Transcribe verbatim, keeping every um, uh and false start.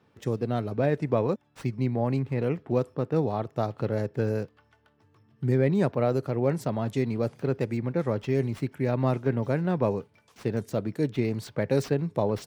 චෝදනා ලබා ඇති බව සිඩ්නි මෝර්නිං හෙරල්ඩ් පුවත්පත වාර්තා කර ඇත. මෙවැනි අපරාධකරුවන් සමාජයේ නිවත් කර තැබීමට රජය නිසි ක්‍රියාමාර්ග නොගන්නා බව සෙනට් සභික ජේම්ස් පැටර්සන් පවසනවා.